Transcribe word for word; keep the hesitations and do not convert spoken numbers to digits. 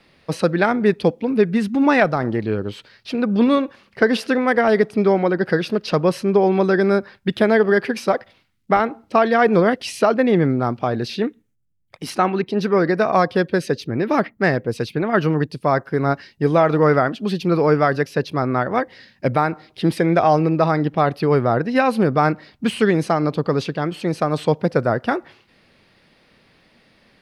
basabilen bir toplum ve biz bu mayadan geliyoruz. Şimdi bunun karıştırma gayretinde olmaları, karışma çabasında olmalarını bir kenara bırakırsak ben Talya Aydın olarak kişisel deneyimimden paylaşayım. İstanbul ikinci bölgede A K P seçmeni var, M H P seçmeni var. Cumhur İttifakı'na yıllardır oy vermiş. Bu seçimde de oy verecek seçmenler var. E ben kimsenin de alnında hangi partiye oy verdi yazmıyor. Ben bir sürü insanla tokalaşırken, bir sürü insanla sohbet ederken